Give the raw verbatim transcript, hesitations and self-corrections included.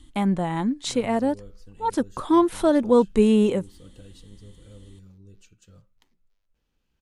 And then, she added, what a comfort it will be if